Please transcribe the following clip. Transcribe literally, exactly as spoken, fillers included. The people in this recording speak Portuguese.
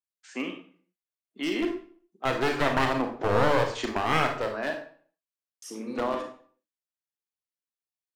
Sim. E, às vezes, amarra no poste, mata, né? Sim. Então,